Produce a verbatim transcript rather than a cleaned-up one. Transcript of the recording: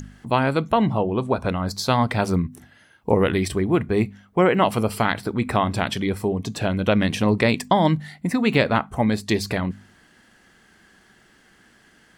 via the bumhole of weaponised sarcasm. Or at least we would be, were it not for the fact that we can't actually afford to turn the dimensional gate on until we get that promised discount.